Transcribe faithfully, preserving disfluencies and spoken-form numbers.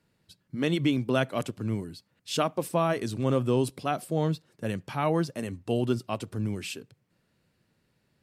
many being Black entrepreneurs. Shopify is one of those platforms that empowers and emboldens entrepreneurship.